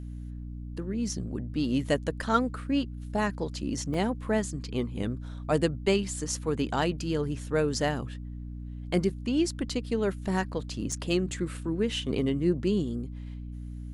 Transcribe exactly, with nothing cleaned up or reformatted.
The reason would be that the concrete faculties now present in him are the basis for the ideal he throws out. And if these particular faculties came to fruition in a new being,